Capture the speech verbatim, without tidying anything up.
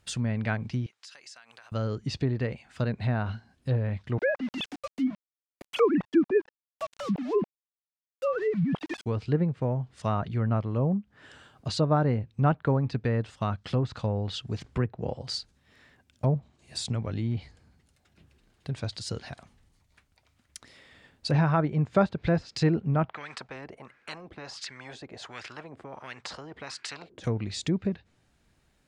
summere en gang de tre sange, der har været i spil i dag fra den her øh, global Worth Living For fra You're Not Alone, og så var det Not Going to Bed fra Close Calls with Brick Walls. Og jeg snupper lige den første seddel her. Så her har vi en første plads til Not Going to Bed, en anden plads til Music Is Worth Living For, og en tredje plads til Totally Stupid.